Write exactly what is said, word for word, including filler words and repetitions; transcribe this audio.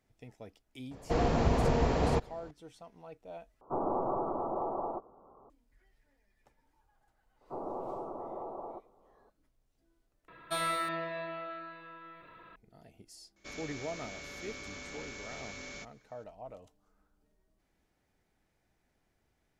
I think like eighteen cards or something like that. Nice. forty-one out of fifty, Troy Brown, non-card auto.